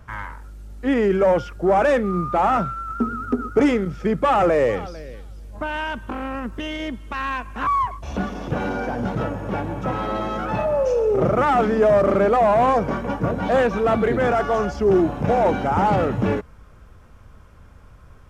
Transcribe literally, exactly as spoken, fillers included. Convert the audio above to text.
Y los cuarenta principales. Radio Reloj es la primera con su vocal.